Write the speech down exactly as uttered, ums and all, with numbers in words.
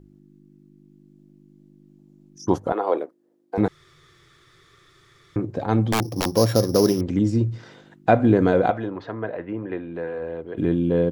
شوف انا هقول لك. انا كنت عنده تمنتاشر دوري انجليزي قبل ما قبل المسمى القديم لل لل